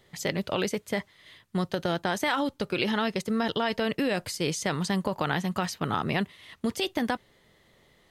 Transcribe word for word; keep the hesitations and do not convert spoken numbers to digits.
se nyt oli sitten se. Mutta tuota, se auttoi kyllä ihan oikeasti. Mä laitoin yöksi siis semmoisen kokonaisen kasvonaamion. Mutta sitten